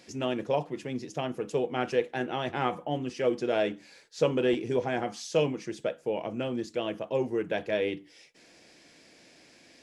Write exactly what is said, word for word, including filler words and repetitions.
It's nine o'clock, which means it's time for a Talk Magic. And I have on the show today somebody who I have so much respect for. I've known this guy for over a decade.